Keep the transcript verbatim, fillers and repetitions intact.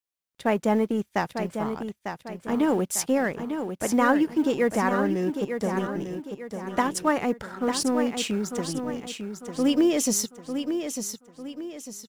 to identity theft to and identity fraud. Theft and I know, it's scary. I know, it's but scary. Now you can get your data removed with Delete Me. That's why I personally choose Delete Me. Delete Me is a Delete Me is a Delete Me is a